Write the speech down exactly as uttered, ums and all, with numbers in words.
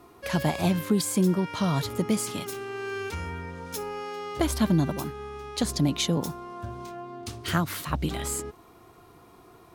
cover every single part of the biscuit. Best have another one, just to make sure. How fabulous!